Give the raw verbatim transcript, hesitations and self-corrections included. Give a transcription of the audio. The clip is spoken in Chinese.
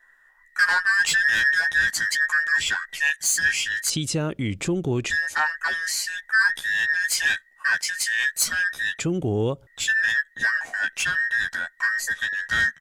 七家与中国中国